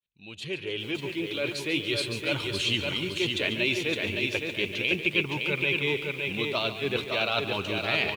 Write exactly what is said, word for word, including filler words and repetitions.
مجھے railway booking clerk سے یہ سن کر خوشی ہوئی کہ چنئی سے دہلی تک کے ٹرین ٹکٹ بک کرنے کے متعدد اختیارات موجود ہیں۔